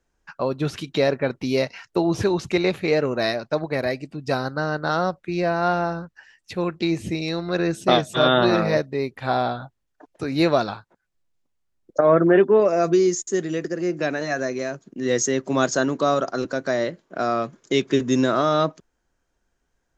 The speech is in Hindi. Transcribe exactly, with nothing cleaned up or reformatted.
और जो उसकी केयर करती है, तो उसे उसके लिए फेयर हो रहा है। तब वो कह रहा है कि तू जाना ना पिया, छोटी सी उम्र से सब हाँ। है देखा। तो ये वाला। और मेरे को अभी इससे रिलेट करके एक गाना याद आ गया, जैसे कुमार सानू का और अलका का है, अ, एक दिन आप